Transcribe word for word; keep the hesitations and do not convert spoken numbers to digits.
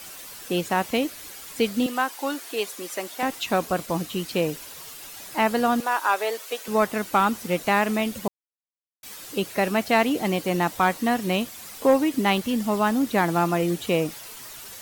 તે સાથે સિડનીમાં કુલ કેસની સંખ્યા છ પર પહોંચી છે. એવલોનમાં આવેલ પિટ વોટર પામ્પ્સ રિટાયરમેન્ટ એક કર્મચારી અને તેના પાર્ટનરને કોવિડ નાઇન્ટીન હોવાનું જાણવા મળ્યું છે.